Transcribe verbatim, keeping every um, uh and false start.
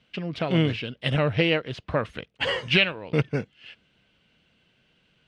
national television, mm. and her hair is perfect, generally.